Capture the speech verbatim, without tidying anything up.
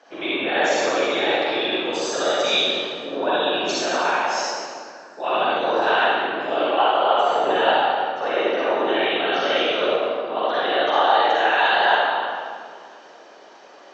للناس ولهذه الأسرة والمجتمعات. وأما الكهان والعطرات هؤلاء فيدعون علم الغيب، وقد قال تعالى: